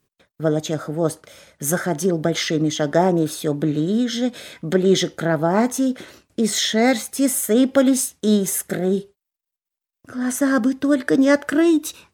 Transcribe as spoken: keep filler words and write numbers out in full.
Волоча хвост, заходил большими шагами все ближе, ближе к кровати, из шерсти сыпались искры. «Глаза бы только не открыть!»